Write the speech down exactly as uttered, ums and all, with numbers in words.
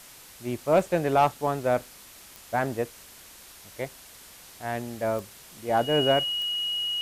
The first and the last ones are ramjets, okay, and uh, the others are